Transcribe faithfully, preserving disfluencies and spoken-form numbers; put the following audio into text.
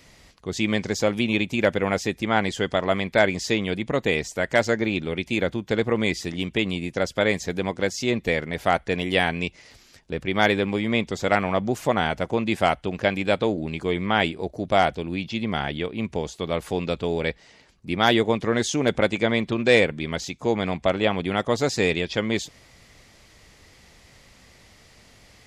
Così, mentre Salvini ritira per una settimana i suoi parlamentari in segno di protesta, Casa Grillo ritira tutte le promesse e gli impegni di trasparenza e democrazia interne fatte negli anni. Le primarie del movimento saranno una buffonata, con di fatto un candidato unico, il mai occupato Luigi Di Maio, imposto dal fondatore. Di Maio contro nessuno è praticamente un derby, ma siccome non parliamo di una cosa seria, ci ha messo...